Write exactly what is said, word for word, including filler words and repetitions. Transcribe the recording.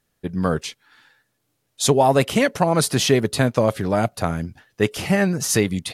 merch. So while they can't promise to shave a tenth off your lap time, they can save you